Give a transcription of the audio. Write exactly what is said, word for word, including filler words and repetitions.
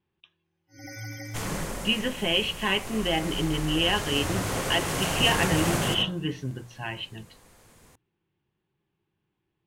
Diese Fähigkeiten werden in den Lehrreden als die vier analytischen Wissen bezeichnet.